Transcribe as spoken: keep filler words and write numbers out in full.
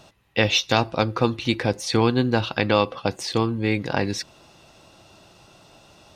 Er starb an Komplikationen nach einer Operation wegen eines